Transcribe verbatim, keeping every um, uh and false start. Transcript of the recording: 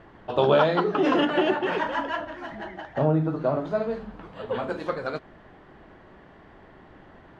Toweng. Kamu ditutup kamar besar, Ben. Otomatis tiba ke sana.